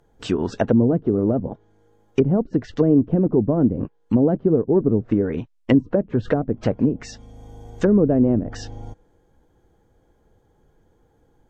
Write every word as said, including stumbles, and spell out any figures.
molecules at the molecular level. It helps explain chemical bonding, molecular orbital theory, and spectroscopic techniques. Thermodynamics.